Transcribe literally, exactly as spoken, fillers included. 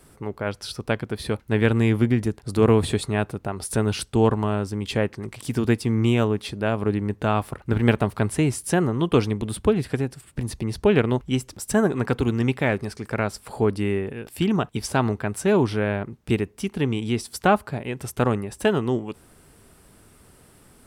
ну, кажется, что так это все, наверное, и выглядит. Здорово все снято, там, сцены шторма замечательные, какие-то вот эти мелочи, да, вроде метафор. Например, там в конце есть сцена, ну, тоже не буду спойлерить, хотя это, в принципе, не спойлер, но есть сцена, на которую намекают несколько раз в ходе фильма, и в самом конце уже перед титрами есть вставка, и это сторонняя сцена, ну, вот